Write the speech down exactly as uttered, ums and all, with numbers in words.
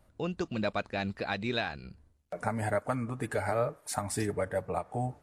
untuk mendapatkan keadilan. Kami harapkan tentu tiga hal: sanksi kepada pelaku,